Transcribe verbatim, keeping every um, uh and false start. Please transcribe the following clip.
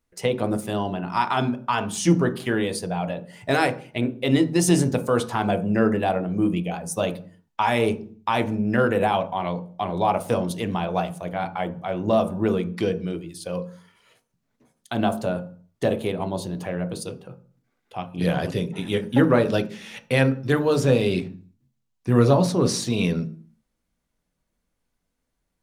take on the film, and I, I'm I'm super curious about it. And I and and it, this isn't the first time I've nerded out on a movie, guys. Like I I've nerded out on a on a lot of films in my life. Like I I, I love really good movies, so enough to dedicate almost an entire episode to talking. Yeah, about I think you're, you're right. Like, and there was a there was also a scene